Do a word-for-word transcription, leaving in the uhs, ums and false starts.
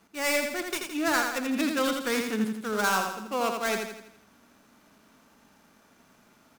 Yeah, I appreciate, yeah, I mean, there's illustrations throughout the book, right?